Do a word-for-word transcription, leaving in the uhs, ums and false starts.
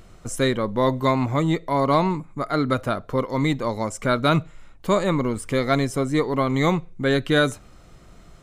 سیر را با گام‌های آرام و البته پر امید آغاز کردند تا امروز که غنیسازی اورانیوم به یکی از